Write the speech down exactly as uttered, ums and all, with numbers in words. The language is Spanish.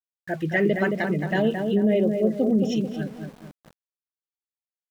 capital departamental y un aeropuerto municipal.